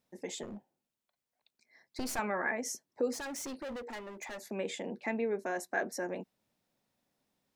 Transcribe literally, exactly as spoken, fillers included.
vision. To summarize, Hosang's secret-dependent transformation can be reversed by observing